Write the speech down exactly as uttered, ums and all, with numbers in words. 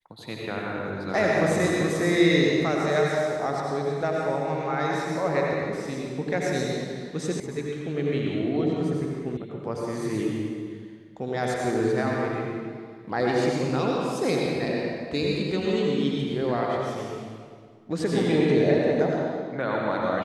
Conscientizar. É, você, você fazer as, as coisas da forma mais correta possível. Porque assim, você, você tem que comer miojo, você tem que comer, eu posso dizer, comer as coisas realmente. Mas, tipo, não sempre, né? Tem que ter um limite, eu acho assim. Você comeu direto, então? Não, mano,